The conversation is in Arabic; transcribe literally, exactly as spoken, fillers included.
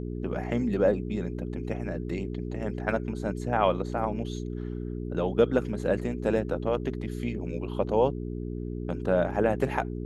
تبقى حمل بقى كبير. انت بتمتحن قد ايه؟ بتمتحن امتحانك مثلا ساعة ولا ساعة ونص، لو جاب لك مسألتين تلاتة تقعد تكتب فيهم وبالخطوات، فانت هل هتلحق؟